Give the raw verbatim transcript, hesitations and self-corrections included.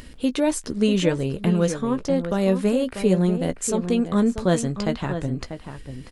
He dressed leisurely and was haunted by a vague feeling that something unpleasant had happened.